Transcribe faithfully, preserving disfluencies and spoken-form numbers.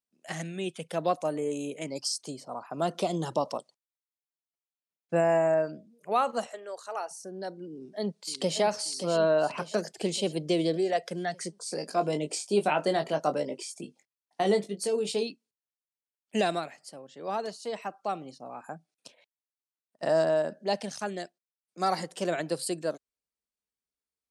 أهميته كبطل إن إكس تي صراحة، ما كأنه بطل. فواضح إنه خلاص إن أنت كشخص حققت كل شيء في الدبليو دبليو، لكن ناقصك لقب إن إكس تي فأعطيناك لقب إن إكس تي. هل أنت بتسوي شيء؟ لا، ما راح تسوي شيء، وهذا الشيء حطمني صراحة. أه لكن خلنا ما راح نتكلم عن دوف زيجلر